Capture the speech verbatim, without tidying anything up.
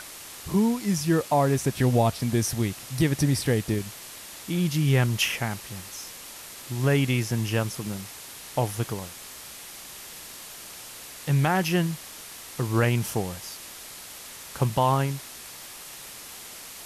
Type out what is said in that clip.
Who is your artist that you're watching this week? Give it to me straight, dude. E G M champions, ladies and gentlemen of the globe. Imagine a rainforest combined